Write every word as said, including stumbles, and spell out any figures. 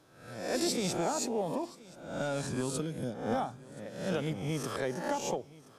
Het is de inspiratie, toch? Uh, gedeeltelijk, ja. Ja, en dat niet, niet te vergeten kapsel.